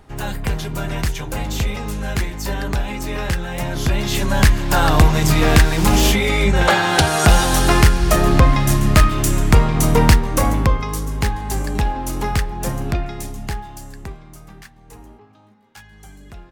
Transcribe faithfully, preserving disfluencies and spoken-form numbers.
Ах, как же понять, в чем причина? Ведь она идеальная женщина, а он идеальный мужчина.